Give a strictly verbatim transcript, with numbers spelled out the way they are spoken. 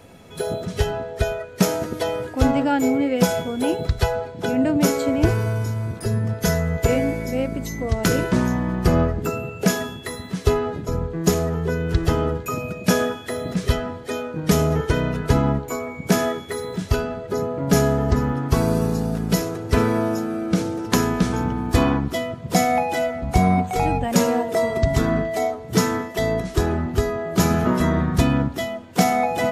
కొద్దిగా నూనె వేసుకొని ఎండుమిర్చిని వే వేపించుకోవాలి.